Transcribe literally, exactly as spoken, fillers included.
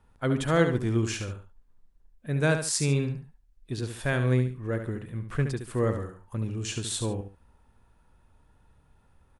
I retired with Ilusha, and that scene is a family record imprinted forever on Ilusha's soul.